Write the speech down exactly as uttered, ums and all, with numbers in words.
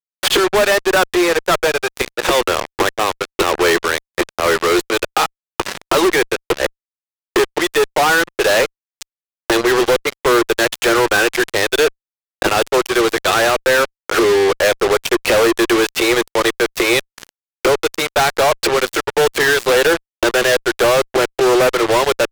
After what ended up being a top end of the team, hell no. My confidence not wavering in Howie Roseman. I, I look at it this way. If we did fire him today, and we were looking for the next general manager candidate, and I told you there was a guy out there who, after what Chip Kelly did to his team in twenty fifteen, built the team back up to win a Super Bowl two years later, and then after Doug went for eleven and one with that